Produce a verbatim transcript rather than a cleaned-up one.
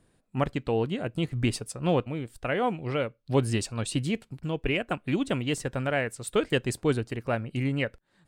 маркетологи от них бесятся. Ну вот мы втроем уже вот здесь оно сидит, но при этом людям, если это нравится, стоит ли это использовать в рекламе или нет.